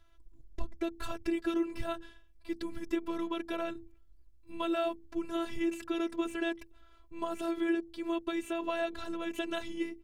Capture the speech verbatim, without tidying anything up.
फक्त खात्री करून घ्या की तुम्ही ते बरोबर कराल. मला पुन्हा हेच करत बसण्यात माझा वेळ किंवा पैसा वाया घालवायचा नाहीये.